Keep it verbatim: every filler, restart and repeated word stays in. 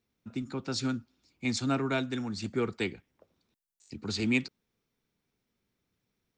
incautación en zona rural del municipio de Ortega. El procedimiento